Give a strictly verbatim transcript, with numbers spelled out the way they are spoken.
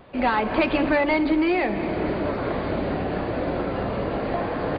I'd take him for an engineer.